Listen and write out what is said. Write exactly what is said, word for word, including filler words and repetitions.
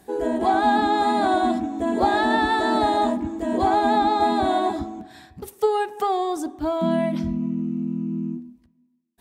Whoa, whoa, whoa, before it falls apart.